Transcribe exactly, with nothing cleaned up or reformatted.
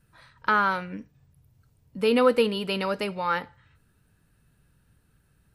Um, they know what they need. They know what they want.